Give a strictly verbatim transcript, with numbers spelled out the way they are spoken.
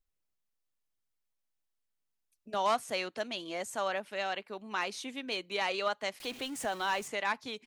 Nossa, eu também, essa hora foi a hora que eu mais tive medo, e aí eu até fiquei pensando: "Ai, será que